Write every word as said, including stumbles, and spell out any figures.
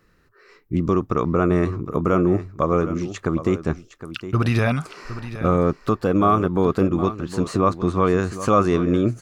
výboru pro obrany, obranu. Pavel Růžička, vítejte. Dobrý den. Dobrý den. To téma, nebo ten důvod, proč jsem si vás pozval, je zcela zjevný.